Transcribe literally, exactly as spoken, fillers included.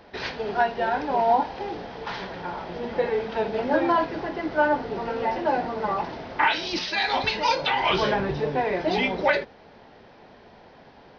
Allá no. Menos mal que fue temprano, porque por la noche no vemos nada. ¡Ahí cero minutos! Por la noche te veo. cincuenta